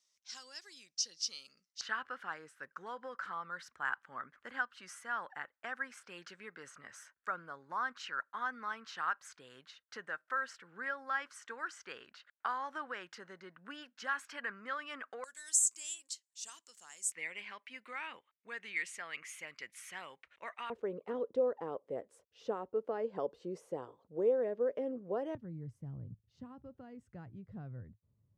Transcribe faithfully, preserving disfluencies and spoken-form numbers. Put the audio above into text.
However you cha-ching. Shopify is the global commerce platform that helps you sell at every stage of your business. From the launch your online shop stage to the first real-life store stage, all the way to the did we just hit a million orders stage. Shopify's there to help you grow. Whether you're selling scented soap or offering outdoor outfits, Shopify helps you sell. Wherever and whatever you're selling, Shopify's got you covered.